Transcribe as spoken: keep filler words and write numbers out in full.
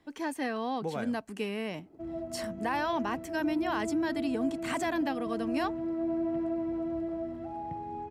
그렇게 하세요. 뭐가요? 기분 나쁘게. 참, 나요 마트 가면요 아줌마들이 연기 다 잘한다 그러거든요.